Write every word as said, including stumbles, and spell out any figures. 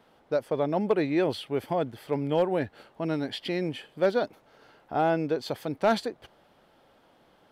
that for a number of years we've had from Norway on an exchange visit, and it's a fantastic